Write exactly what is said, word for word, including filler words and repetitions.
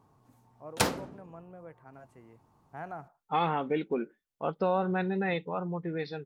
और उनको अपने मन में बैठाना चाहिए, है ना। हाँ हाँ बिल्कुल। और तो और मैंने ना एक और मोटिवेशन